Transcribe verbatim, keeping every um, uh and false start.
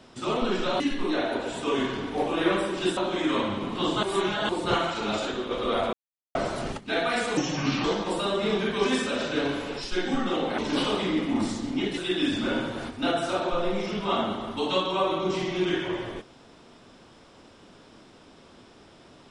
Zdolność dla tylko jako historyków pochylających się za ironią, to znaczenie poznawcze naszego doktoratu. Jak Państwo postanowiłem wykorzystać tę szczególną Krzysztofiem Mikulskim, nie cytyzmem, nad zachowanymi źródłami, bo to byłaby godzinny wykład.